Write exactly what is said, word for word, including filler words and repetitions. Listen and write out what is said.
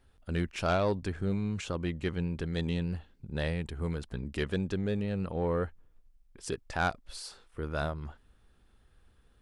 A new child to whom shall be given dominion, nay, to whom has been given dominion, or is it taps for them?